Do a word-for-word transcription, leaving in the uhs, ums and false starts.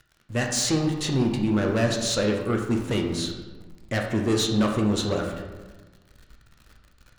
That seemed to me to be my last sight of earthly things. After this, nothing was left.